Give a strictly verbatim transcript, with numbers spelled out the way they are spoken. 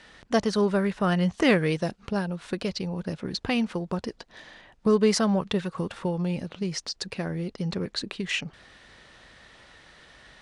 That is all very fine in theory, that plan of forgetting whatever is painful, but it will be somewhat difficult for me, at least, to carry it into execution.